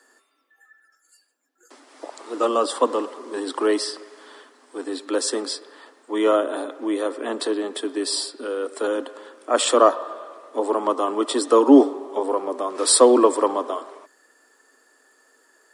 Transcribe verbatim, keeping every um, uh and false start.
With Allah's fadl, with His grace, with His blessings, we are uh, we have entered into this uh, third Ashra of Ramadan, which is the ruh of Ramadan, the soul of Ramadan.